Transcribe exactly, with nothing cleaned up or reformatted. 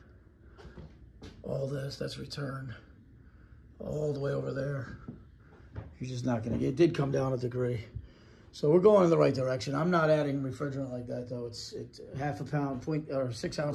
all this, that's return. All the way over there. You're just not gonna get, it did come down a degree. So we're going in the right direction. I'm not adding refrigerant like that though. It's, it's half a pound, point, or six ounce